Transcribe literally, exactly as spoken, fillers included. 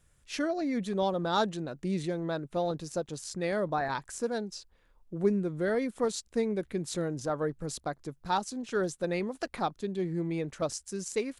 Surely you do not imagine that these young men fell into such a snare by accident, when the very first thing that concerns every prospective passenger is the name of the captain to whom he entrusts his safety.